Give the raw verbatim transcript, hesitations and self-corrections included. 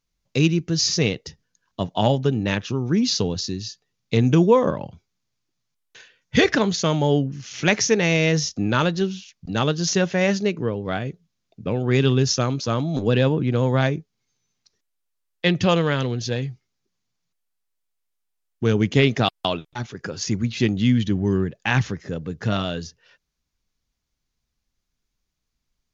eighty percent of all the natural resources in the world. Here comes some old flexing ass, knowledge of knowledge of self ass Negro, right? Don't read a list, something, something, whatever, you know, right? And turn around and say, well, we can't call it Africa. See, we shouldn't use the word Africa because